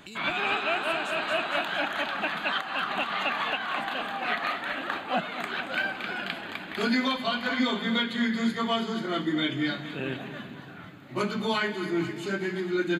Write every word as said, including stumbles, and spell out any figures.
वो फादर की होगी बैठी हुई थी, उसके पास वो शराबी बैठ गया। बदबू आई तो शिक्षा देनी